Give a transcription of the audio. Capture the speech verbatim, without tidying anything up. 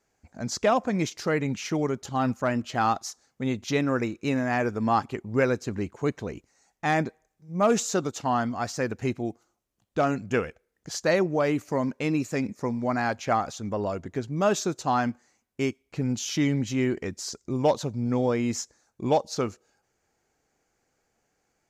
And scalping is trading shorter time frame charts when you're generally in and out of the market relatively quickly. And most of the time, I say to people, don't do it. Stay away from anything from one-hour charts and below, because most of the time it consumes you. It's lots of noise, lots of